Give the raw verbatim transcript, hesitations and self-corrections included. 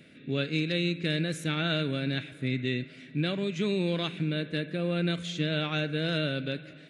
وإليك نسعى ونحفد نرجو رحمتك ونخشى عذابك